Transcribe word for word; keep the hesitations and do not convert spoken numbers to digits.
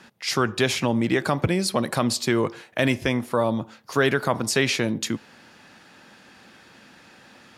traditional media companies when it comes to anything from creator compensation to